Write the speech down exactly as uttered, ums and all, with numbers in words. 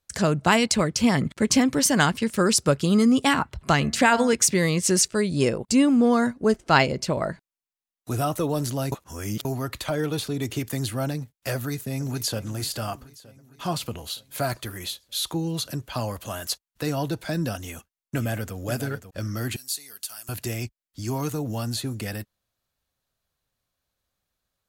Code Viator ten for ten percent off your first booking in the app. Find travel experiences for you. Do more with Viator. Without the ones like we who work tirelessly to keep things running, everything would suddenly stop. Hospitals, factories, schools, and power plants, they all depend on you. No matter the weather, emergency, or time of day, you're the ones who get it